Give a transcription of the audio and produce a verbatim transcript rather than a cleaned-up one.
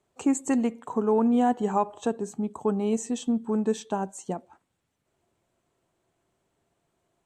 Küste liegt Kolonia, die Hauptstadt des mikronesischen Bundesstaats Yap.